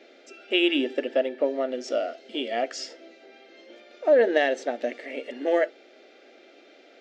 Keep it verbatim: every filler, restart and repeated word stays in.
It's eighty if the defending Pokemon is uh, E X. Other than that, it's not that great. And more